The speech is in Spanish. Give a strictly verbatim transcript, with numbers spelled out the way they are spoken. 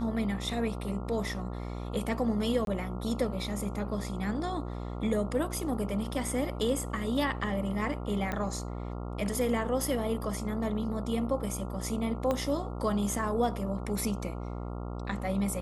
o menos ya ves que el pollo está como medio blanquito, que ya se está cocinando, lo próximo que tenés que hacer es ahí a agregar el arroz. Entonces el arroz se va a ir cocinando al mismo tiempo que se cocina el pollo con esa agua que vos pusiste. Hasta ahí me seguís.